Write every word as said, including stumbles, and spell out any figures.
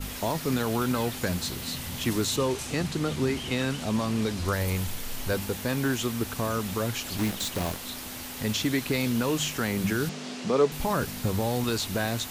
Often there were no fences. She was so intimately in among the grain that the fenders of the car brushed wheat stalks, and she became no stranger, but a part of all this vast